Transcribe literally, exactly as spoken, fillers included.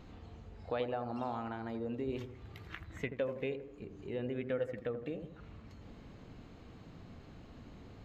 கோயிலில் அவங்க அம்மா வாங்கினாங்கண்ணா. இது வந்து சிட் அவுட்டு, இது வந்து வீட்டோட சிட் அவுட்டு.